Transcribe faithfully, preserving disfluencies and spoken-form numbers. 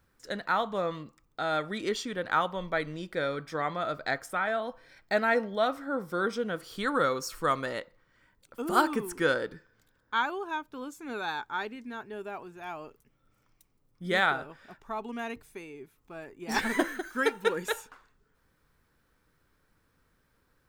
an album, uh, reissued an album by Nico, Drama of Exile, and I love her version of Heroes from it. Ooh, fuck, it's good. I will have to listen to that. I did not know that was out. Yeah. Nico, a problematic fave, but yeah, great voice.